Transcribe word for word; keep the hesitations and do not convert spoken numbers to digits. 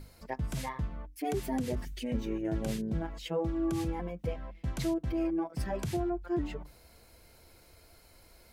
せんさんびゃくきゅうじゅうよねんには将軍を辞めて朝廷の最高の官職